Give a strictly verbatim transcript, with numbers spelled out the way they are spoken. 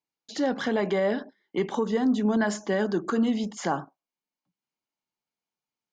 Achetés après la guerre et proviennent du monastère de Konevitsa.